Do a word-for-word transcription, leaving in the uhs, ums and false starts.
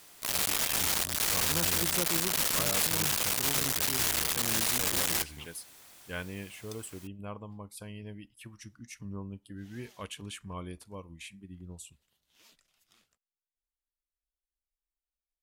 Yani şöyle söyleyeyim, nereden baksan yine bir iki buçuk üç milyonluk gibi bir açılış maliyeti var bu işin, bilgin olsun.